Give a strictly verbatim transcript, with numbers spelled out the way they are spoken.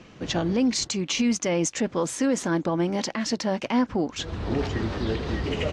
which are linked to Tuesday's triple suicide bombing at Ataturk Airport.